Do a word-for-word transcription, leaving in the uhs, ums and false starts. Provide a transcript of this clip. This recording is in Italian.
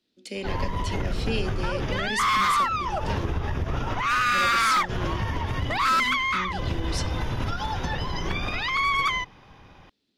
Te la cattiva fede e la responsabilità della persona invidiosa.